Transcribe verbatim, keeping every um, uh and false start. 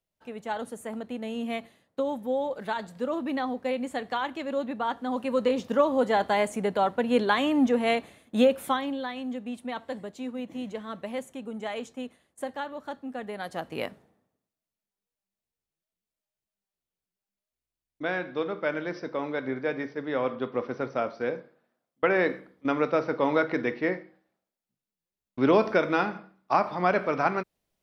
के विचारों से सहमति नहीं है तो वो राजद्रोह भी ना होकर, यानी सरकार के विरोध भी बात ना हो कि वो देशद्रोह हो जाता है सीधे तौर पर। ये लाइन जो है, ये एक फाइन लाइन जो बीच में अब तक बची हुई थी, जहां बहस की गुंजाइश थी, सरकार वो ख़त्म कर देना चाहती है। मैं दोनों पैनलिस्ट से कहूँगा, नीरजा जी से भी और जो प्रोफेसर साहब से, बड़े नम्रता से कहूँगा कि देखिए, विरोध करना, आप हमारे प्रधानमंत्री